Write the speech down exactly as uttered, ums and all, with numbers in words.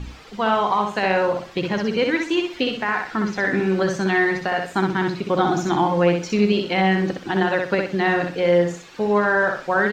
Well, also, because we did receive feedback from certain listeners that sometimes people don't listen all the way to the end, another quick note is for words